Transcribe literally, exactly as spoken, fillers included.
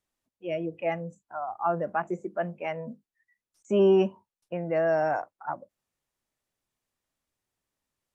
Yeah, you can, uh, all the participants can see in the uh,